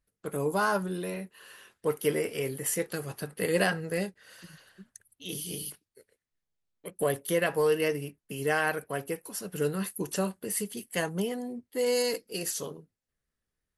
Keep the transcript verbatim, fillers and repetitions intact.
probable, porque el, el desierto es bastante grande y cualquiera podría ti- tirar cualquier cosa, pero no he escuchado específicamente eso.